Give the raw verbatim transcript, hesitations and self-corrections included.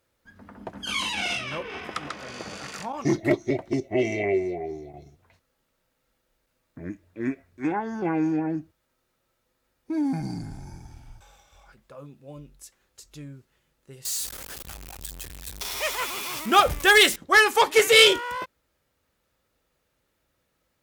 Nope. I don't want to do this. I don't want to do this. No! There he is! Where the fuck is he?